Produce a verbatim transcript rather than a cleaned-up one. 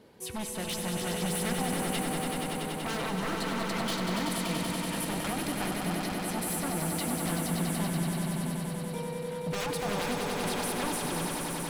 Research Center in several countries, while a large attention landscape has been under development since summer two thousand seven. Baltimore is responsible